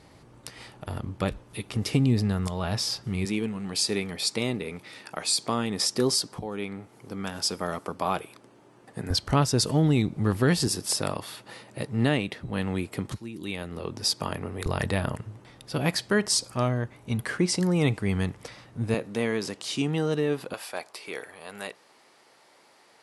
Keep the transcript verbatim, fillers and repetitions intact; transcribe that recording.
Um, but it continues nonetheless, because even when we're sitting or standing, our spine is still supporting the mass of our upper body. And this process only reverses itself at night when we completely unload the spine when we lie down. So experts are increasingly in agreement that there is a cumulative effect here, and that